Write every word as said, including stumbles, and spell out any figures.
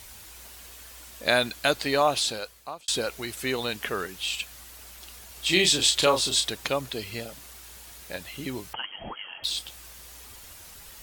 And at the offset, offset, we feel encouraged. Jesus tells us to come to him, and he will be blessed.